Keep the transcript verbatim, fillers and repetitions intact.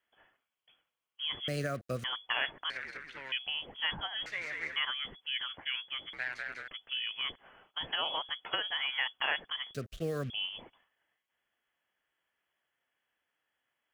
made up of deplorable